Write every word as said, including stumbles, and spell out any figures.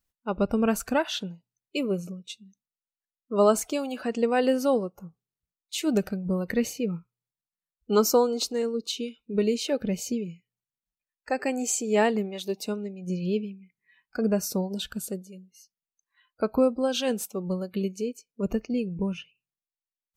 а потом раскрашены и вызолочены. Волоски у них отливали золотом. Чудо, как было красиво. Но солнечные лучи были еще красивее. Как они сияли между темными деревьями, когда солнышко садилось. Какое блаженство было глядеть в этот лик Божий.